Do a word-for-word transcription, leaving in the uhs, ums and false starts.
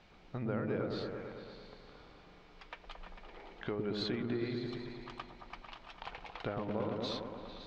And there it is. Go to C D, Downloads,